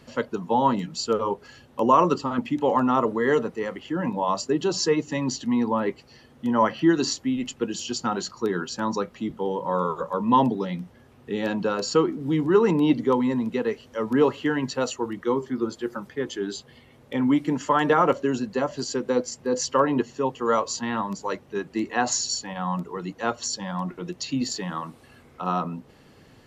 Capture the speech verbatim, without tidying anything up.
effective volume. So a lot of the time people are not aware that they have a hearing loss. They just say things to me like, you know, I hear the speech, but it's just not as clear. It sounds like people are, are mumbling. And uh, so we really need to go in and get a, a real hearing test where we go through those different pitches, and we can find out if there's a deficit that's that's starting to filter out sounds like the, the S sound or the F sound or the T sound. Um,